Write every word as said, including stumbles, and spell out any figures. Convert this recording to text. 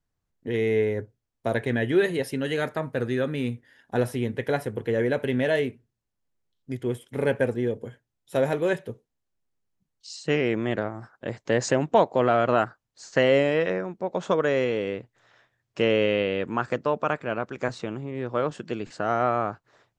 eh, para que me ayudes y así no llegar tan perdido a mi, a la siguiente clase, porque ya vi la primera y, y estuve re perdido, pues. ¿Sabes algo de esto? Sí, mira, este, sé un poco, la verdad. Sé un poco sobre que más que todo para crear aplicaciones y videojuegos se utiliza